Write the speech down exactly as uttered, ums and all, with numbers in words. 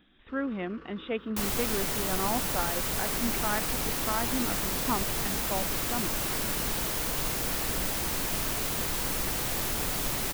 through him, and shaking him vigorously on all sides, I contrived to deprive him of his hump and false stomach.